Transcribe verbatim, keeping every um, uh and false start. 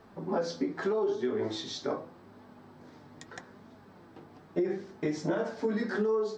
must be closed during Shishta. If it's not fully closed,